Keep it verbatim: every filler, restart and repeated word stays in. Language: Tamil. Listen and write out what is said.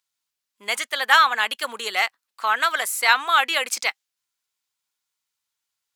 நிஜத்துல தான் அவனை அடிக்க முடியல, கனவுல செம்ம அடி அடிச்சிட்டேன்.